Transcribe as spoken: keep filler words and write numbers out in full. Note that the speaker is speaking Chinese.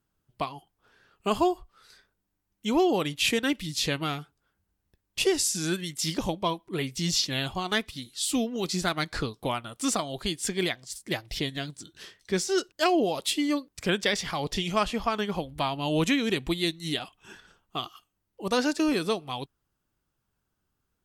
包。然后你问我你缺那笔钱吗？确实你几个红包累积起来的话，那笔数目其实还蛮可观的，至少我可以吃个两两天这样子。可是要我去用可能讲起好听话去换那个红包嘛，我就有点不愿意啊啊！我当时就会有这种矛盾。